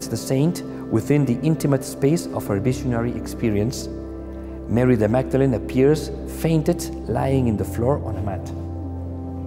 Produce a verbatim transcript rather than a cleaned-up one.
The saint within the intimate space of her visionary experience. Mary the Magdalene appears fainted, lying in the floor on a mat.